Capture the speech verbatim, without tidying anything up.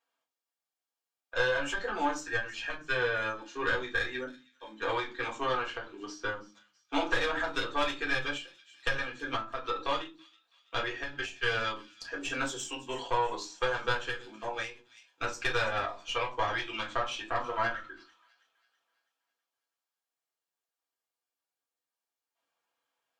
آه، انا مش فاكر الممثل، يعني مش حد آه، مشهور قوي تقريبا، او أو يمكن مشهور انا مش فاكره، بس آه، المهم تقريبا حد ايطالي كده يا باشا. اتكلم الفيلم عن حد ايطالي ما بيحبش آه، ما بيحبش الناس السود دول خالص، فاهم بقى؟ شايفهم ان هم ايه، ناس كده حشرات وعبيد وما ينفعش يتعاملوا معانا كده.